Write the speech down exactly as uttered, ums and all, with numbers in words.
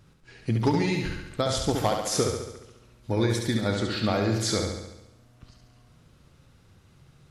In Gummi lasst man Fatze, man lässt ihn also schnalzen.